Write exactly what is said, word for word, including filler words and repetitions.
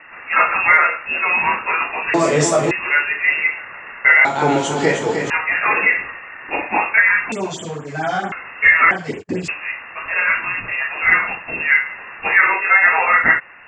como sujeto. Sobre la de